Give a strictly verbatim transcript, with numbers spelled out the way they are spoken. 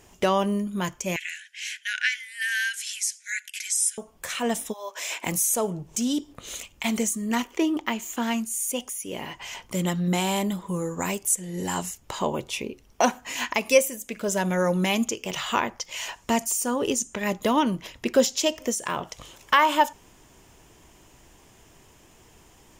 Don Matera. Now, I love his work. It is so colorful and so deep. And there's nothing I find sexier than a man who writes love poetry. Uh, I guess it's because I'm a romantic at heart, but so is Bra Don, because check this out. I have